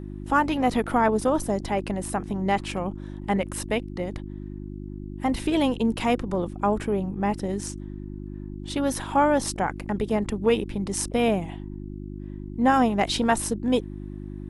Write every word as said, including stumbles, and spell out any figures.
finding that her cry was also taken as something natural and expected, and feeling incapable of altering matters, she was horror-struck and began to weep in despair, knowing that she must submit